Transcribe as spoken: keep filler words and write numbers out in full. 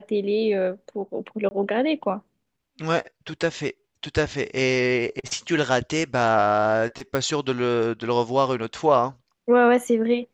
télé euh, pour, pour le regarder, quoi. Ouais, tout à fait, tout à fait. Et, et si tu le ratais, bah, t'es pas sûr de le, de le revoir une autre fois, hein. Ouais, ouais, c'est vrai.